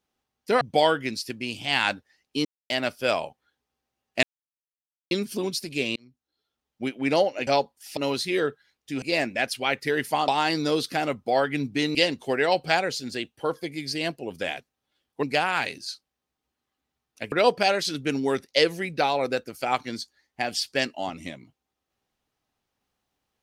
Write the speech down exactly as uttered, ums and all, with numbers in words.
There are bargains to be had in the N F L and influence the game. We we don't help Fano's here to, again, that's why Terry Fontenot buying those kind of bargain bin. Again, Cordell Patterson's a perfect example of that. For guys, like Cordell Patterson's been worth every dollar that the Falcons have spent on him.